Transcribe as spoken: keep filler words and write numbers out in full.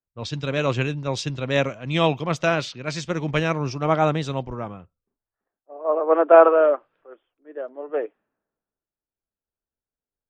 del Centre Verd, el gerent del Centre Verd. Aniol, com estàs? Gràcies per acompanyar-nos una vegada més en el programa. Hola, bona tarda. Pues mira, molt bé.